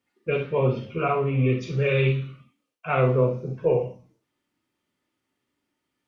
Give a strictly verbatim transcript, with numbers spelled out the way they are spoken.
that was ploughing its way out of the port.